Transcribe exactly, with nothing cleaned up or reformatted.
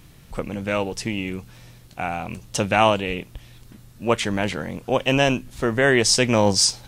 equipment available to you um, to validate what you're measuring. And then for various signals,